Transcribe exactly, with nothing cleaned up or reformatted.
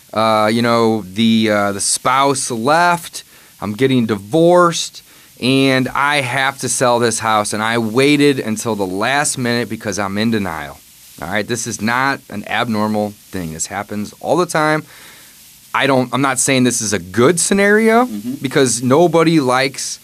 Uh, you know, the uh, the spouse left, I'm getting divorced, and I have to sell this house. And I waited until the last minute because I'm in denial. All right, this is not an abnormal thing. This happens all the time. I don't, I'm not saying this is a good scenario, mm-hmm. because nobody likes